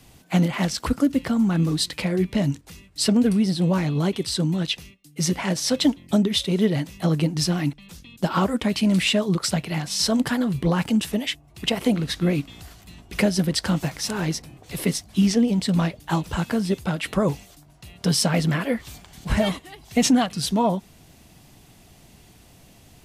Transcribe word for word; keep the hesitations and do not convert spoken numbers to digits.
and it has quickly become my most carried pen. Some of the reasons why I like it so much is it has such an understated and elegant design. The outer titanium shell looks like it has some kind of blackened finish, which I think looks great. Because of its compact size, it fits easily into my Alpaca Zip Pouch Pro. Does size matter? Well, it's not too small.